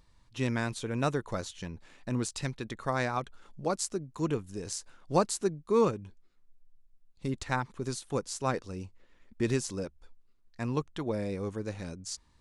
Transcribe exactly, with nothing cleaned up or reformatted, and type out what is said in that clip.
Jim answered another question, and was tempted to cry out, "What's the good of this? What's the good?" He tapped with his foot slightly, bit his lip, and looked away over the heads.